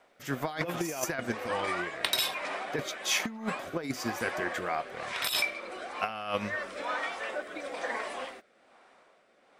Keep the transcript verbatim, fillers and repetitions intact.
Survived the seventh all year. That's two places that they're dropping. Um,